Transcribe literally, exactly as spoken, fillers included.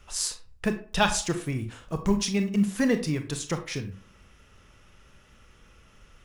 Catastrophe, approaching an infinity of destruction.